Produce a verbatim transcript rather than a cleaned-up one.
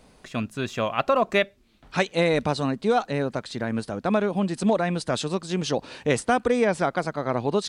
クション通称アトロク。はい、えー、パーソナリティは、えー、私ライムスター歌丸。本日もライムスター所属事務所、えー、スタープレイヤーズ赤坂からほど近